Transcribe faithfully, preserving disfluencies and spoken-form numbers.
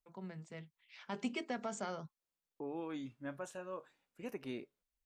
convencer. ¿A ti qué te ha pasado? Uy, me ha pasado, fíjate que